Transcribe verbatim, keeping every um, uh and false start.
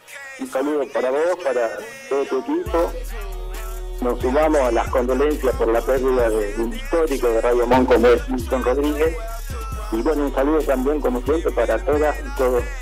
Un saludo para vos, para todo tu equipo. Nos sumamos a las condolencias por la pérdida de un histórico de Radio Monk como es Milton Rodríguez. Y bueno, un saludo también, como siempre, para todas y todos